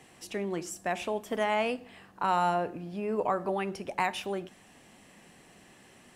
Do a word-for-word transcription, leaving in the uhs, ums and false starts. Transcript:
Extremely special today. Uh, you are going to actually